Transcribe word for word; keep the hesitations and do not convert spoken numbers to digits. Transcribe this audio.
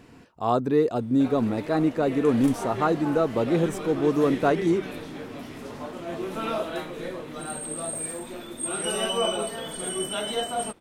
ಆದ್ರೆ ಅದ್ನೀಗ ಮೆಕ್ಯಾನಿಕ್ ಆಗಿರೋ ನಿಮ್ ಸಹಾಯದಿಂದ ಬಗೆಹರಿಸ್ಕೋಬೋದು ಅಂತಾಗಿ